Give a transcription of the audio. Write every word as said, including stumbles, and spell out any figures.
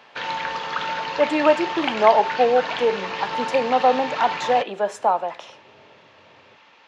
Rydw i wedi blino o bob dim ac yn teimlo fel mynd adre i fy ystafell.